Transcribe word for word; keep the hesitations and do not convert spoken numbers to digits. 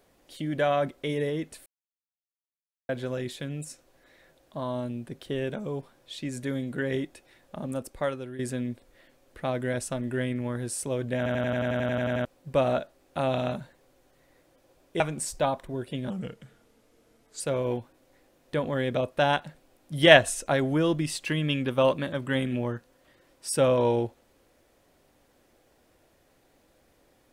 Q Dog eighty-eight. Congratulations on the kiddo. She's doing great. Um, that's part of the reason progress on Grain War has slowed down. But uh, I haven't stopped working on it. So don't worry about that. Yes, I will be streaming development of Grain War. So